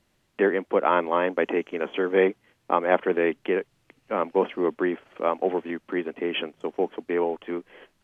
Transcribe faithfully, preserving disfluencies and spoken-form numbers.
their input online by taking a survey um, after they get um, go through a brief um, overview presentation. So folks will be able to